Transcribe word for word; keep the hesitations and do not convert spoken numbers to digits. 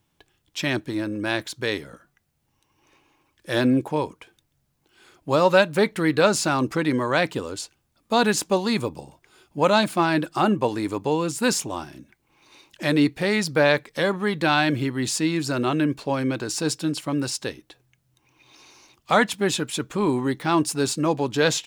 champion Max Baer." End quote. Well, that victory does sound pretty miraculous, but it's believable. What I find unbelievable is this line: "And he pays back every dime he receives in unemployment assistance from the state." Archbishop Chaput recounts this noble gesture